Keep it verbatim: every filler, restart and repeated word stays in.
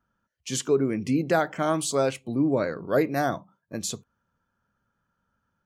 Just go to Indeed.com slash Blue Wire right now and support.